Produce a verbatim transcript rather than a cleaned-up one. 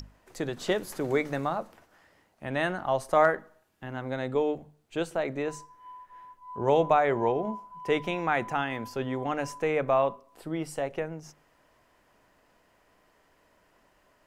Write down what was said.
to the chips to wake them up, and then I'll start, and I'm gonna go just like this, row by row, taking my time. So you want to stay about three seconds.